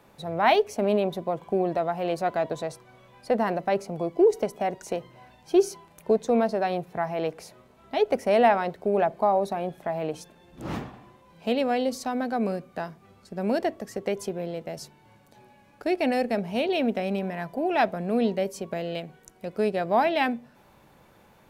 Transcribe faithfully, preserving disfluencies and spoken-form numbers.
see on väiksem inimese poolt kuuldava helisagedusest, see tähendab väiksem kui kuusteist hertsi, siis kutsume seda infraheliks. Näiteks elevant kuuleb ka osa infrahelist. Helivaljust saame ka mõõta. Seda mõõdetakse detsibellides. Kõige nõrgem heli, mida inimene kuuleb, on null detsibelli ja kõige valjem